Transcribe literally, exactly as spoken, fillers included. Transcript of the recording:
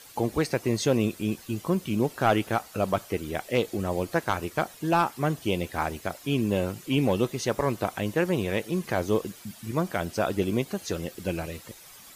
Con questa tensione in, in, in continuo carica la batteria e una volta carica la mantiene carica in, in modo che sia pronta a intervenire in caso di mancanza di alimentazione della rete.